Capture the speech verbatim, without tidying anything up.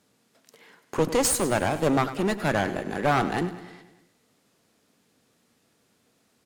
Protestolara ve mahkeme kararlarına rağmen